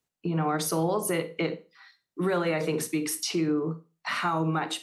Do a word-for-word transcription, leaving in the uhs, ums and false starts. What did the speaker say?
you know, our souls, it, it really, I think, speaks to how much